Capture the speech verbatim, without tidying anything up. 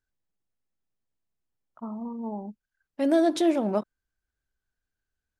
哦，哎，那那这种的。